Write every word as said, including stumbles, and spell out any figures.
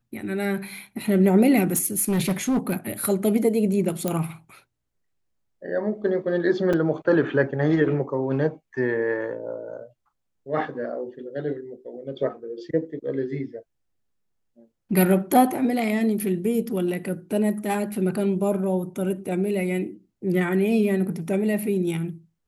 يعني انا احنا بنعملها بس اسمها شكشوكة، خلطبيطة دي جديدة بصراحة. هي ممكن يكون الاسم اللي مختلف، لكن هي المكونات آه، واحدة، أو في الغالب المكونات واحدة، بس هي بتبقى لذيذة. جربتها تعملها يعني في البيت، ولا كنت انا قاعد في مكان بره واضطريت تعملها؟ يعني يعني ايه يعني كنت بتعملها فين يعني؟